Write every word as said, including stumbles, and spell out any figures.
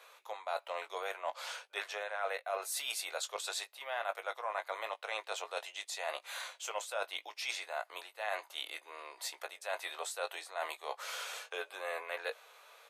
combattono il governo del generale al-Sisi. La scorsa settimana, per la cronaca, almeno trenta soldati egiziani sono stati uccisi da militanti e mh, simpatizzanti dello Stato islamico eh, nel